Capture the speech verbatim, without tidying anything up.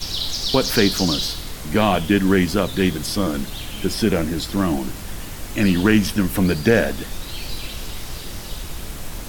What faithfulness? God did raise up David's son to sit on his throne, and he raised him from the dead.